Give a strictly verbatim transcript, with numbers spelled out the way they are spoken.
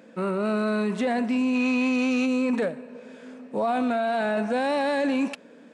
جديد وما ذلك